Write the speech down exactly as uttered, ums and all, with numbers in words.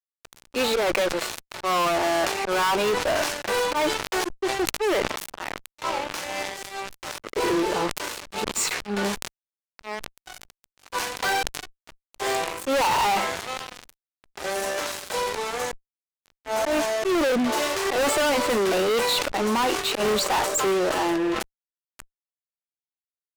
Usually I go with full uh, karate, but I this is good this time. Ooh, I'll piece from the... So yeah, I... I also went for mage, but I might change that to, um...